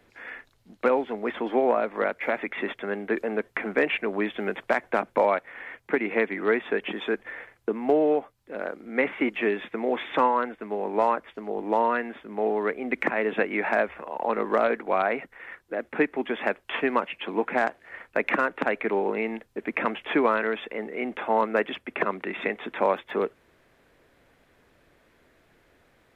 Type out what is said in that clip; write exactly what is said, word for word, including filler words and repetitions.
bells and whistles all over our traffic system, and the, and the conventional wisdom that's backed up by pretty heavy research is that the more uh, messages, the more signs, the more lights, the more lines, the more indicators that you have on a roadway, that people just have too much to look at. They can't take it all in. It becomes too onerous, and in time they just become desensitised to it.